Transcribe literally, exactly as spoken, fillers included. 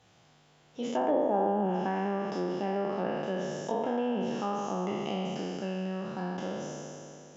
He started selling motorcycles to fellow collectors, opening his house on weekends to perennial hunters.